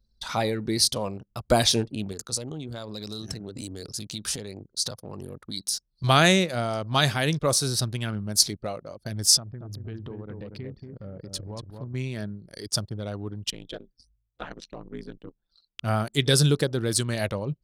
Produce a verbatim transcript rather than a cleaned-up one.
hire based on a passionate email? Because I know you have like a little thing with emails. You keep sharing stuff on your tweets. My uh, my hiring process is something I'm immensely proud of, and it's something that's built over a decade. Uh, it's worked for me, and it's something that I wouldn't change, and I have a strong reason to. Uh, it doesn't look at the resume at all.